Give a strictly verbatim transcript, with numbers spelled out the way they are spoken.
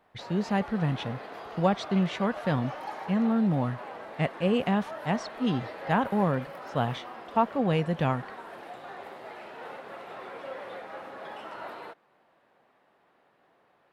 Suicide Prevention to watch the new short film and learn more at afsp.org slash talkawaythedark.